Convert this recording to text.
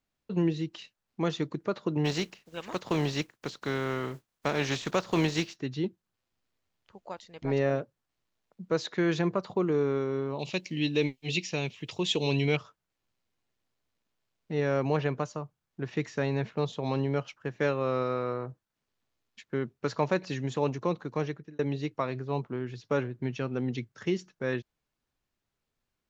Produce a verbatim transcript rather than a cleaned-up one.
de musique. Moi, j'écoute pas trop de musique. Je suis Vraiment? pas trop musique parce que enfin, je suis pas trop musique, je t'ai dit. Pourquoi tu n'es pas Mais trop? euh, parce que j'aime pas trop le. En fait, lui, la musique, ça influe trop sur mon humeur. Et euh, moi, j'aime pas ça. Le fait que ça ait une influence sur mon humeur, je préfère. euh, Je peux... Parce qu'en fait, je me suis rendu compte que quand j'écoutais de la musique, par exemple, je sais pas, je vais te me dire de la musique triste, ben,